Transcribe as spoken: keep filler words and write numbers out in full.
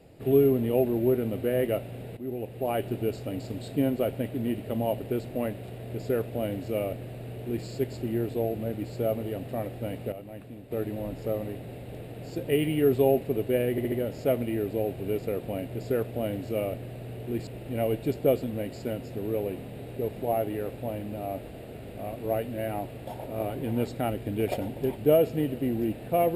glue and the older wood in the bag, uh, we will apply to this thing. Some skins I think need to come off at this point. This airplane's uh, at least sixty years old, maybe seventy. I'm trying to think. Uh, nineteen thirty-one, seventy. It's eighty years old for the bag. I got seventy years old for this airplane. This airplane's uh, at least, you know, it just doesn't make sense to really go fly the airplane uh, uh, right now uh, in this kind of condition. It does need to be recovered.